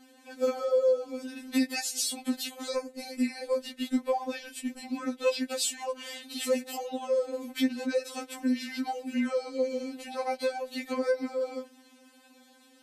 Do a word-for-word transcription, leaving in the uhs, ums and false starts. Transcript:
Les tests sont petits volants, et au débit de bande, et suivez-moi le temps, je suis pas sûr qu'il faille prendre au pied de la lettre tous les jugements du, euh, du narrateur qui est quand même... Euh,